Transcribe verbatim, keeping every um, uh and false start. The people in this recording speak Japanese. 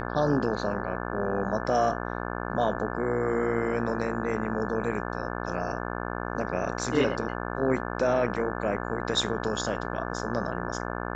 安藤さんがこう、また、まあ僕の年齢に戻れるってなったら、なんか次はど、ええこういった業界、こういった仕事をしたいとか、そんなのありますか？